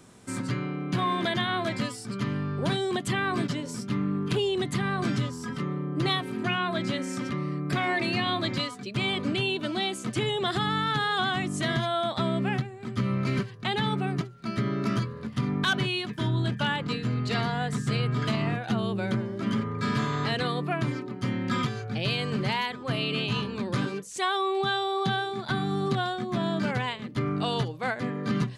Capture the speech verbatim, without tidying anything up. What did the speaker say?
Pulmonologist, rheumatologist, hematologist, nephrologist, cardiologist. He didn't even listen to my heart. So over and over, I'll be a fool if I do just sit there over and over in that waiting room. So